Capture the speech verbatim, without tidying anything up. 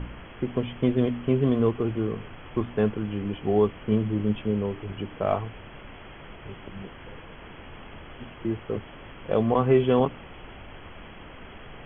fica uns quinze, quinze minutos do, do centro de Lisboa, quinze, vinte minutos de carro. Isso é uma região